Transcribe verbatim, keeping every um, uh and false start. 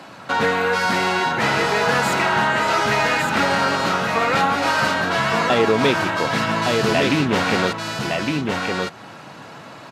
Aeroméxico, Aeroméxico, la línea que nos, la línea que nos